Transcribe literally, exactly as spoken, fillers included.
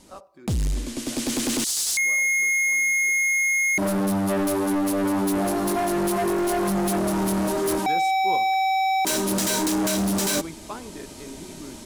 up to twelve, verse one and two. This book, we find it in Hebrews